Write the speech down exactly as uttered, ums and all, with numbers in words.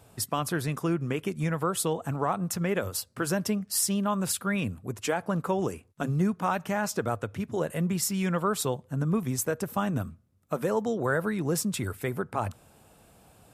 Sponsors include Make It Universal and Rotten Tomatoes, presenting Scene on the Screen with Jacqueline Coley, a new podcast about the people at N B C Universal and the movies that define them. Available wherever you listen to your favorite podcast.